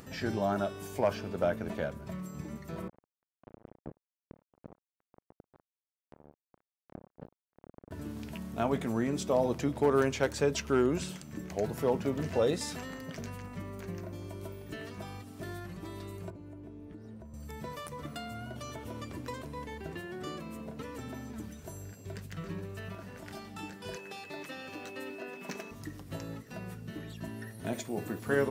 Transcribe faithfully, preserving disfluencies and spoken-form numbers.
should line up flush with the back of the cabinet. Now we can reinstall the two quarter inch hex head screws, hold the fill tube in place. Next we'll prepare